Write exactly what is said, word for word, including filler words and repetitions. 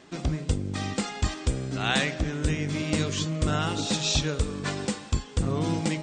Like the lady ocean master show. Hold me